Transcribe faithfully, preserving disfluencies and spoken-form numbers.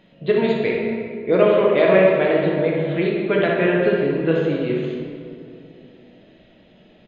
Jeremy Spain, Euroflot Airlines manager, makes frequent appearances in the series.